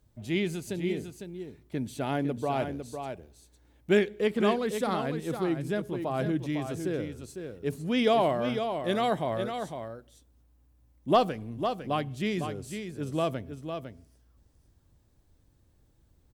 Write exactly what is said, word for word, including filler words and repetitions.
Jesus and Jesus you and you can shine, can the, brightest. shine the brightest. But it can, but only, it shine can only shine if we exemplify, if we exemplify who, Jesus, who is. Jesus is. If we are, if we are in, our hearts, in our hearts, loving, loving like Jesus, like Jesus is loving. Is loving.